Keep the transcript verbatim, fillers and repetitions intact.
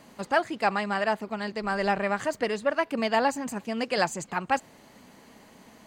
nostálgica, May Madrazo, con el tema de las rebajas, pero es verdad que me da la sensación de que las estampas